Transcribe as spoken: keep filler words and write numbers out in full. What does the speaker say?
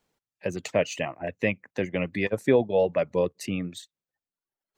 as a touchdown. I think there's gonna be a field goal by both teams.